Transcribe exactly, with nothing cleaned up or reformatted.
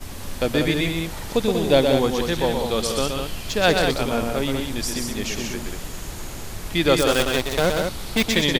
و ببینیم خودمون در مواجهه با اون داستان چه عکس العمل‌هایی می‌تونستیم نشون بدیم. توی داستان کنکر یک چنین